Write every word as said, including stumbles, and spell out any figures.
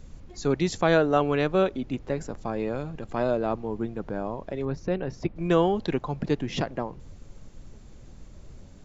So this fire alarm, whenever it detects a fire, the fire alarm will ring the bell and it will send a signal to the computer to shut down.